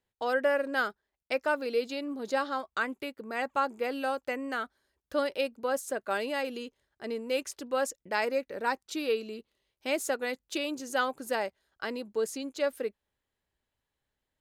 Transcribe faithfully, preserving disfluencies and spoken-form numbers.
order ना एका विलेजीन म्हज्या हांव आंटीक मेळपाक गेल्लो तेन्ना थंय एक बस सकाळीं आयली आनी नॅक्स्ट बस डायरेक्ट रातची येयली हें सगळें चेंज जावंक जाय आनी बसींचे फ्री